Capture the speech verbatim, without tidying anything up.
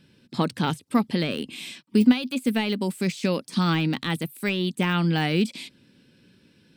podcast properly. We've made this available for a short time as a free download.